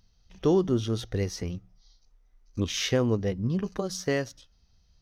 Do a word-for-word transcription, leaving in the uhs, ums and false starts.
todos os presentes. Me chamo Danilo Possesso